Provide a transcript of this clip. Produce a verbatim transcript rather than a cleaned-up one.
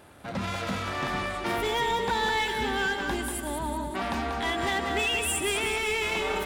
Fill my heart with song and let me sing